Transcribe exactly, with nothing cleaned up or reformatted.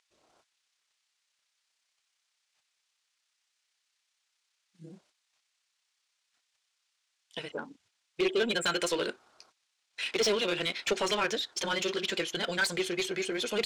Evet ya. Biriktirir miydin sen de tasoları? Bir de şey olur ya böyle hani çok fazla vardır. İşte mahallenin çocukları bir çöker üstüne oynarsın bir sürü bir sürü bir sürü bir sürü sonra